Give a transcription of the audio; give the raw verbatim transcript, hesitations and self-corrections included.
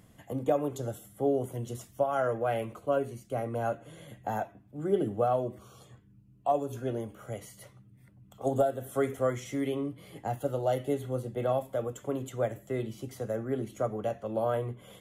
and go into the fourth and just fire away and close this game out uh, really well. I was really impressed. Although the free throw shooting uh, for the Lakers was a bit off, they were twenty-two out of thirty-six, so they really struggled at the line.